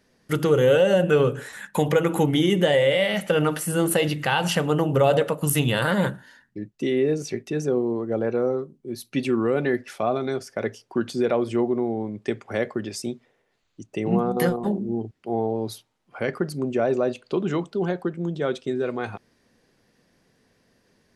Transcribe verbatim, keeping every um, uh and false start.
estruturando, comprando comida extra, não precisando sair de casa, chamando um brother pra cozinhar. Certeza, certeza. O, a galera, o speedrunner que fala, né? Os caras que curtem zerar os jogos no, no tempo recorde, assim. E tem uma, Então, um- uns recordes mundiais lá, de que todo jogo tem um recorde mundial de quem zera mais rápido.